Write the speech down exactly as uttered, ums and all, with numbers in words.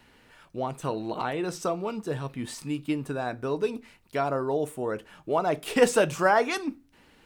Want to lie to someone to help you sneak into that building? Gotta roll for it. Want to kiss a dragon?